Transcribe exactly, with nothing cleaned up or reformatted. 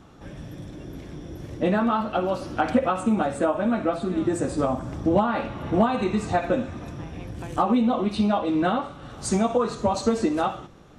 And I'm, I was, I kept asking myself and my grassroots leaders as well, why? Why did this happen? Are we not reaching out enough? Singapore is prosperous enough.